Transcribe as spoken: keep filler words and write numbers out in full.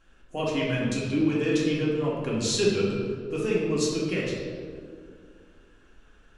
What he meant to do with it he had not considered. The thing was to get it.